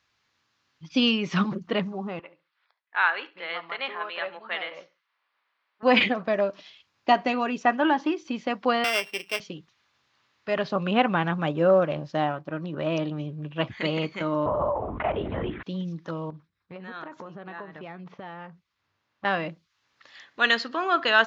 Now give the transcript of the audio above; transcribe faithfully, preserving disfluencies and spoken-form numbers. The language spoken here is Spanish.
Sí, somos tres mujeres. Ah, Mi ¿viste? mamá Tenés tuvo amigas tres mujeres. mujeres. Bueno, pero categorizándolo así, sí se puede decir que sí. Pero son mis hermanas mayores, o sea, otro nivel, mi mi respeto, un cariño distinto. Es No, otra sí, cosa, una claro. confianza, ¿sabes? Bueno, supongo que vas